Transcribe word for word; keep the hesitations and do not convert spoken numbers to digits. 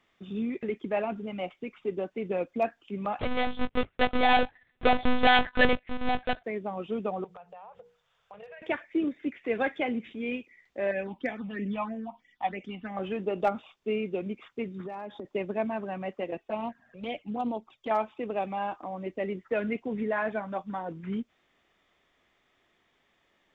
vu l'équivalent d'une M R C qui s'est dotée d'un plan de climat énergétique social, gère collectivement certains enjeux, dont l'eau potable. On avait un quartier aussi qui s'est requalifié euh, au cœur de Lyon avec les enjeux de densité, de mixité d'usage. C'était vraiment, vraiment intéressant. Mais moi, mon coup de cœur, c'est vraiment, on est allé visiter un éco-village en Normandie.